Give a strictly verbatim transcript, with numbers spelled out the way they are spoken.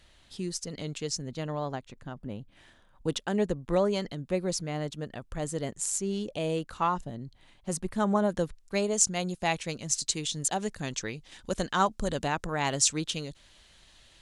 Houston interests in the General Electric Company, which under the brilliant and vigorous management of President C A Coffin has become one of the greatest manufacturing institutions of the country, with an output of apparatus reaching